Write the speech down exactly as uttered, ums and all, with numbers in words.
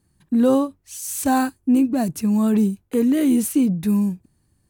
ló sá nígbà tí wọ́n rí i. Eléyìí sì dùn